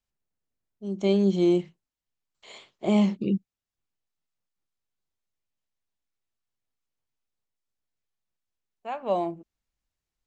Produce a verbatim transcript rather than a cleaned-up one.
Entendi. É. Tá bom.